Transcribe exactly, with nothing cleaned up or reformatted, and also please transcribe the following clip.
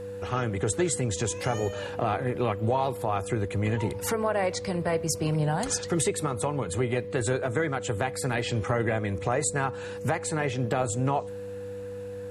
home, because these things just travel uh, like wildfire through the community. From what age can babies be immunised? From six months onwards. We get there's a, a very much a vaccination program in place now. Vaccination does not